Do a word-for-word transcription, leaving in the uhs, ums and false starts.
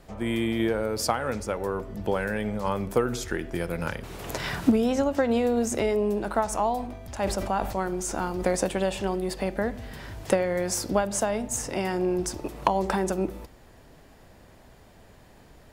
The uh, sirens that were blaring on third street the other night. We deliver news in across all types of platforms. Um, there's a traditional newspaper, there's websites, and all kinds of